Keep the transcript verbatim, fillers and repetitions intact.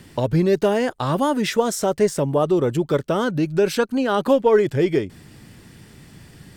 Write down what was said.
અભિનેતાએ આવા વિશ્વાસ સાથે સંવાદો રજૂ કરતાં દિગ્દર્શકની આંખો પહોળી થઈ ગઈ.